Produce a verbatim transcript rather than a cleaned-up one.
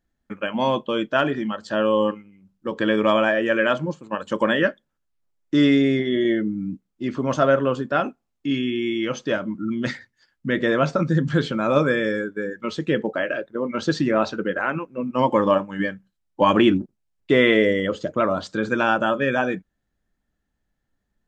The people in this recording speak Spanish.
remoto y tal, y marcharon lo que le duraba a ella el Erasmus, pues marchó con ella. Y, y fuimos a verlos y tal. Y, hostia, me, me quedé bastante impresionado de, de- no sé qué época era, creo, no sé si llegaba a ser verano, no, no me acuerdo ahora muy bien, o abril. Que, hostia, claro, a las tres de la tarde era de